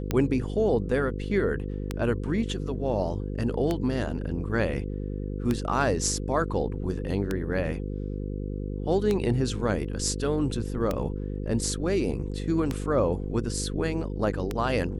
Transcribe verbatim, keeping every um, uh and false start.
when behold, there appeared at a breach of the wall an old man in gray, whose eyes sparkled with angry ray, holding in his right a stone to throw, and swaying to and fro with a swing like a lion